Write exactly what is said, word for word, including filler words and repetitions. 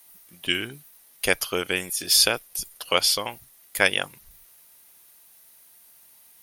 deux, quatre-vingt-dix-sept, trois cents, Cayenne